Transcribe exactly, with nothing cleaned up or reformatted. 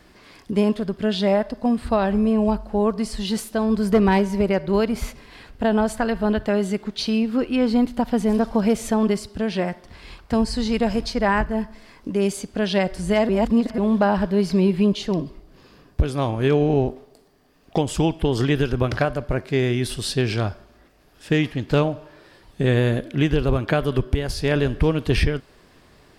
dentro do projeto, conforme um acordo e sugestão dos demais vereadores, para nós estar levando até o Executivo e a gente está fazendo a correção desse projeto. Então, sugiro a retirada desse projeto zero um barra dois mil e vinte e um. Pois não, eu consulto os líderes de bancada para que isso seja feito, então. É, líder da bancada do P S L, Antônio Teixeira.